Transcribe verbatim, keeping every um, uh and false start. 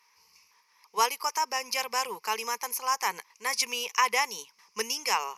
Wali Kota Banjarbaru, Kalimantan Selatan, Najmi Adani, meninggal